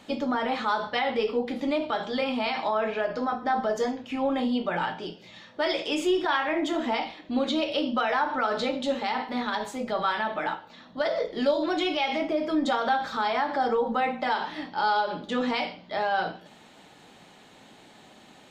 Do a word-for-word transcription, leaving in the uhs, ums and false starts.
कि तुम्हारे हाथ पैर देखो कितने पतले हैं और तुम अपना वजन क्यों नहीं बढ़ाती। वेल इसी कारण जो है मुझे एक बड़ा प्रोजेक्ट जो है अपने हाथ से गंवाना पड़ा। वेल well, लोग मुझे कहते थे तुम ज़्यादा खाया करो, बट uh, जो है uh,